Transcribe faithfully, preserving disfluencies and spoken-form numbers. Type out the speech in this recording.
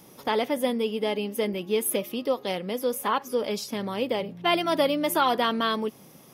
مختلف زندگی داریم، زندگی سفید و قرمز و سبز و اجتماعی داریم، ولی ما داریم مثل آدم معمولی